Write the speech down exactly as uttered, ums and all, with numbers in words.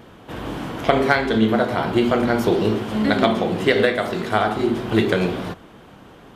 ค่อนข้างจะมีมาตรฐานที่ค่อนข้างสูงนะครับผมเทียบได้กับสินค้าที่ผลิตกัน